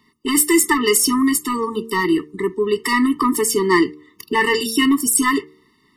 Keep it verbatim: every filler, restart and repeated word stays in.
Este estableció un estado unitario, republicano y confesional. La religión oficial